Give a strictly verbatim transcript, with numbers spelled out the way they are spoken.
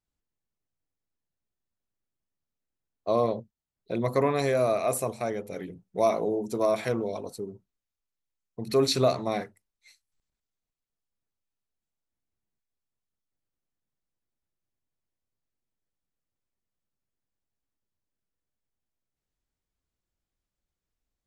اه، المكرونة هي اسهل حاجة تقريبا، و- وبتبقى حلوة على طول، ما بتقولش لا معاك.